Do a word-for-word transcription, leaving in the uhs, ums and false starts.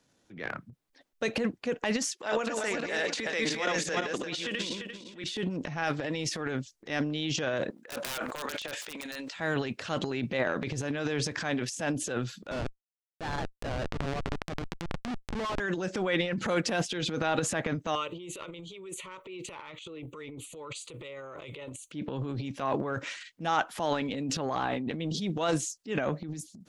again. But could, could I just I want to say uh, two things. One is that we shouldn't we shouldn't have any sort of amnesia about Gorbachev being an entirely cuddly bear, because I know there's a kind of sense of uh, that uh, modern Lithuanian protesters without a second thought. He's I mean he was happy to actually bring force to bear against people who he thought were not falling into line. I mean he was you know he was